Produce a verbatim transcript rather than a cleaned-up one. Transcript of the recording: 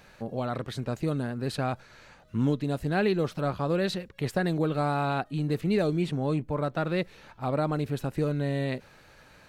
o a la representación de esa multinacional y los trabajadores que están en huelga indefinida. Hoy mismo, hoy por la tarde, habrá manifestación eh,